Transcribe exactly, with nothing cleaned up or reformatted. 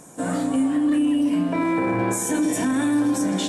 in me. Sometimes I